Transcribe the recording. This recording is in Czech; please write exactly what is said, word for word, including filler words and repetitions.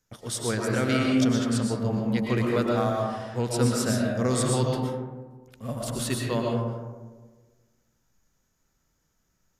o svoje zdraví, přemýšlel jsem o tom několik let a holt jsem se rozhodl zkusit to